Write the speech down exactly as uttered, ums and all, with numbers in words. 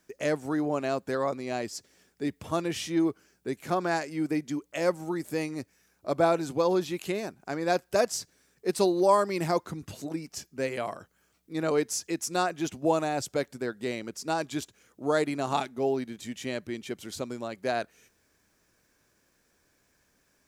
everyone out there on the ice. They punish you. They come at you. They do everything about as well as you can. I mean, that that's it's alarming how complete they are. You know, it's it's not just one aspect of their game. It's not just riding a hot goalie to two championships or something like that.